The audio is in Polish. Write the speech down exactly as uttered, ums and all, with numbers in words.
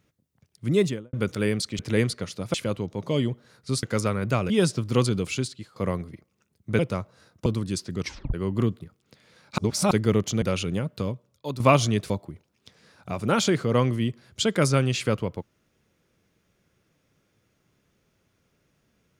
W niedzielę betlejemska sztafa Światło Pokoju zostało przekazane dalej i jest w drodze do wszystkich chorągwi. Beta po dwudziestego czwartego grudnia. Hasło tegorocznego wydarzenia to Odważnie Pokój. A w naszej chorągwi przekazanie Światła Pokoju.